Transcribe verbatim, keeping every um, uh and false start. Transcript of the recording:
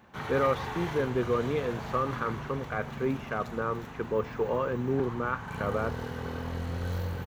به راستی زندگانی انسان همچون قطره‌ای شبنم که با شعاع نور محو شود